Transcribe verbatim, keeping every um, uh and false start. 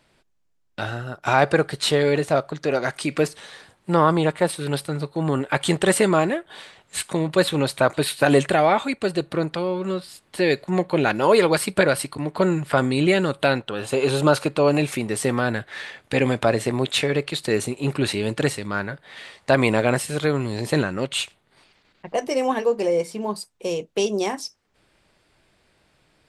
Ah, ay, pero qué chévere esa cultura. Aquí, pues, no, mira que eso no es tanto común. Aquí entre semana es como pues uno está, pues sale el trabajo y pues de pronto uno se ve como con la novia, algo así, pero así como con familia no tanto. Ese- Eso es más que todo en el fin de semana. Pero me parece muy chévere que ustedes, in- inclusive entre semana, también hagan esas reuniones en la noche. Acá tenemos algo que le decimos eh, peñas,